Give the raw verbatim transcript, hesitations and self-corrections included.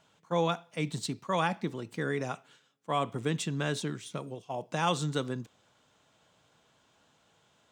pro agency proactively carried out fraud prevention measures that will halt thousands of